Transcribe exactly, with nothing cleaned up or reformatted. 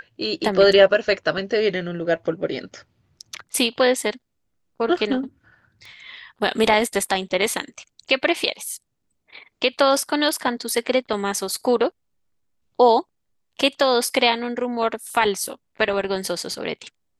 Y, y también. podría perfectamente vivir en un lugar polvoriento. Sí, puede ser. ¿Por qué no? Ujú. Bueno, mira, este está interesante. ¿Qué prefieres? ¿Que todos conozcan tu secreto más oscuro o que todos crean un rumor falso, pero vergonzoso sobre ti?